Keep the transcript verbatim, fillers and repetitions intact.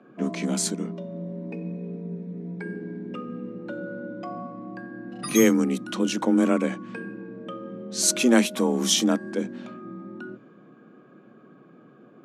る気がする。ゲームに閉じ込められ、好きな人を失って